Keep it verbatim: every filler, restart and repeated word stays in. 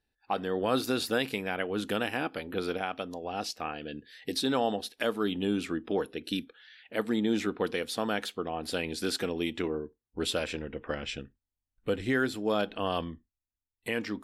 And there was this thinking that it was going to happen because it happened the last time. And it's in almost every news report. They keep every news report, they have some expert on saying, is this going to lead to a recession or depression? But here's what um, Andrew